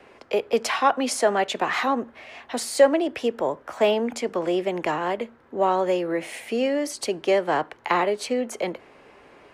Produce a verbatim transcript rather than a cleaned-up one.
it, it taught me so much about how how so many people claim to believe in God while they refuse to give up attitudes and